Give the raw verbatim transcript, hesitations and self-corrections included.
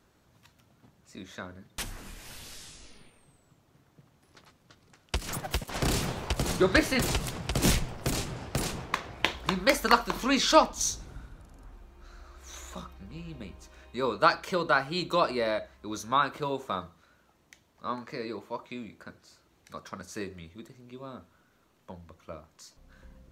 Susana. You're missing! You missed it after three shots! Fuck me, mate. Yo, that kill that he got, yeah, it was my kill, fam. I don't care, yo, fuck you, you cunt. Not trying to save me. Who do you think you are? Bomba clots.